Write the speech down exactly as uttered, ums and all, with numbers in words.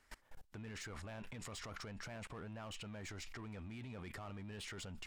The Ministry of Land, Infrastructure and Transport announced the measures during a meeting of economy ministers on